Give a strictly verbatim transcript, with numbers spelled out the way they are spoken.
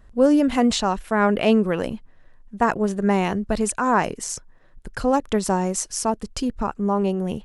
William Henshaw frowned angrily. That was the man, but his eyes. The collector's eyes sought the teapot longingly.